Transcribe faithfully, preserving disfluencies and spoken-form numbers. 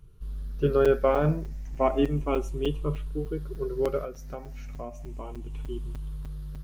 Die neue Bahn war ebenfalls meterspurig und wurde als Dampfstraßenbahn betrieben.